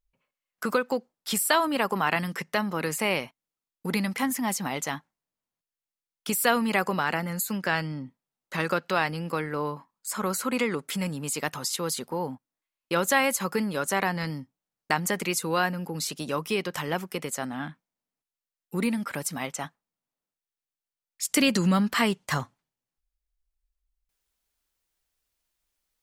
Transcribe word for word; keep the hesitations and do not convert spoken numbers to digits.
그걸 꼭 기싸움이라고 말하는 그딴 버릇에 우리는 편승하지 말자. 기싸움이라고 말하는 순간 별것도 아닌 걸로 서로 소리를 높이는 이미지가 더 씌워지고 여자의 적은 여자라는 남자들이 좋아하는 공식이 여기에도 달라붙게 되잖아. 우리는 그러지 말자. 스트릿 우먼 파이터.